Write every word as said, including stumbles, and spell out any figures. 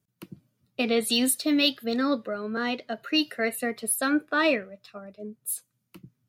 It is used to make vinyl bromide, a precursor to some fire retardants.